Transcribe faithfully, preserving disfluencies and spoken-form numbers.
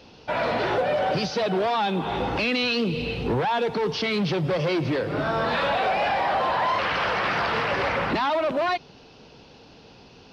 He said, one, any radical change of behavior. Now, I would have liked